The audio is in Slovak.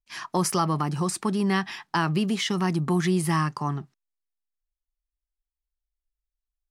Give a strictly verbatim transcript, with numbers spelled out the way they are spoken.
oslavovať Hospodina a vyvyšovať Boží zákon.